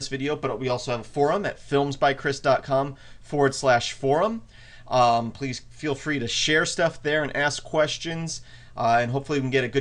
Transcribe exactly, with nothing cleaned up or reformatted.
this video, but we also have a forum at filmsbychris.com forward slash forum. Um, please feel free to share stuff there and ask questions, uh, and hopefully we can get a good